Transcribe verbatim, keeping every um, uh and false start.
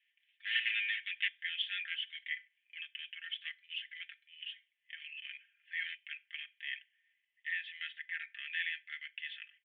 Viimeinen niukan tappion Sanders koki vuonna tuhatyhdeksänsataakuusikymmentäkuusi, jolloin The Open pelattiin ensimmäistä kertaa neljän päivän kisana.